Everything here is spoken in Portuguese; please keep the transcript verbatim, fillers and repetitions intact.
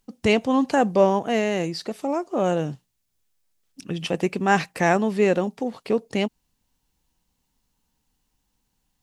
O tempo não tá bom. É, isso que eu ia falar agora. A gente vai ter que marcar no verão porque o tempo.